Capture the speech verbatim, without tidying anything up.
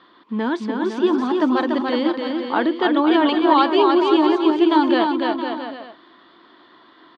Nurse ஊசியை மாத்த மறந்துட்டு அடுத்த நோயாளிக்கும் அதே ஊசியால குத்தினாங்க.